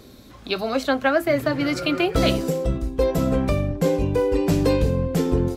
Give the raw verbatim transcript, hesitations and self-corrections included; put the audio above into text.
E eu vou mostrando pra vocês a vida de quem tem treino.